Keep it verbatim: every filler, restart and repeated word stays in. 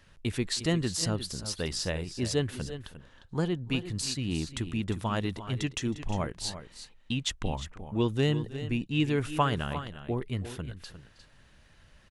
If extended substance, they say, is infinite, let it be conceived to be divided into two parts. Each part will then be either finite or infinite.